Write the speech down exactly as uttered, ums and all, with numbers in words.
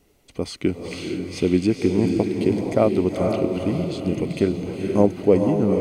Parce que ça veut dire que n'importe quel cadre de votre entreprise, n'importe quel employé